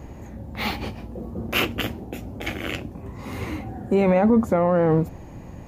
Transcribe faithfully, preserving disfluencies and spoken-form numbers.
Yeah, man, I cook some ribs.